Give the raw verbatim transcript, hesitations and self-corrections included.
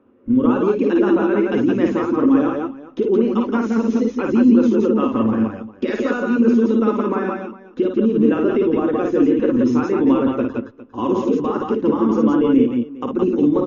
मुराद ये कि अल्लाह ताला ने अजीम एहसान फरमाया कि उन्हें अपना सबसे अजीम रसूल अता फरमाया। कैसा अजीम रसूल अता फरमाया कि अपनी विलादत मुबारक से लेकर विसाले मुबारक तक और उसके बाद के तमाम जमाने में अपनी उम्मत